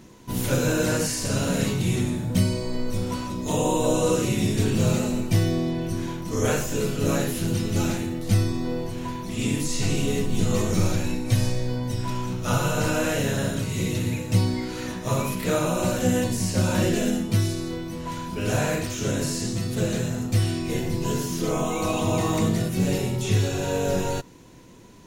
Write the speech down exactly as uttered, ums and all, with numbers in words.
First I knew all you love, breath of life and light, beauty in your eyes. I am here, of God and silence, black dress and veil in the throng of angels.